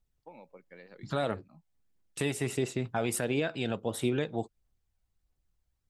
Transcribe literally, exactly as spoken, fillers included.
supongo, porque les avisarías, Claro, ¿no? sí, sí, sí, sí. Avisaría y en lo posible